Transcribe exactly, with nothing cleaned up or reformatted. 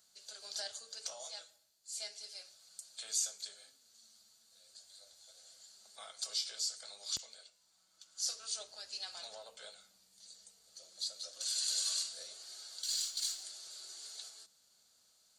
E perguntar Rui Patrícia. C M T V. O que é C M T V? Ah, então esqueça que eu não vou responder. Sobre o jogo com a Dinamarca. Não vale a pena. Então passamos à próxima pergunta.